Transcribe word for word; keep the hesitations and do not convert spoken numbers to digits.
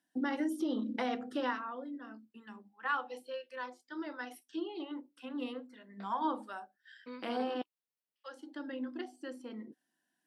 Mas assim, é porque a aula ina inaugural vai ser grátis também, mas quem en quem entra nova, Uhum. eh, fosse também não precisa ser